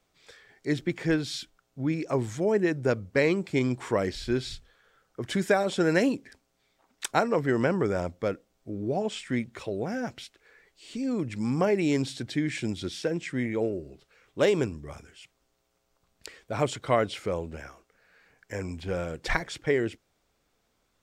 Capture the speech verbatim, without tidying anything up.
is because we avoided the banking crisis of two thousand eight. I don't know if you remember that, but Wall Street collapsed. Huge, mighty institutions, a century old, Lehman Brothers. The house of cards fell down, and uh, taxpayers